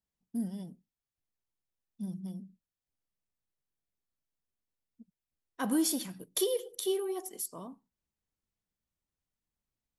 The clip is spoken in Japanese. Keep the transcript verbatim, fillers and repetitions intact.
うんうん。うんうん。あ、ブイシーひゃく。黄、黄色いやつですか？